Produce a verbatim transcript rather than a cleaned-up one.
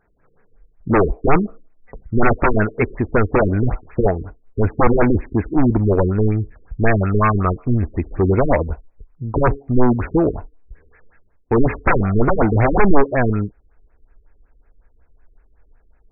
låten, men att det är en existentiell nattsång, en surrealistisk ordmålning med en och annan insiktsfull rad. Gott nog så. Och det stämmer väl, det här är nog en